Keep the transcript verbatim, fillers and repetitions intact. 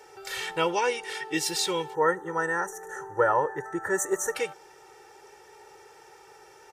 Now, why is this so important, you might ask? Well, it's because it's like a